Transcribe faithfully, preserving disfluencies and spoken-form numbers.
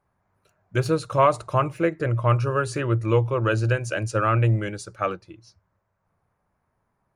This has caused conflict and controversy with local residents and surrounding municipalities.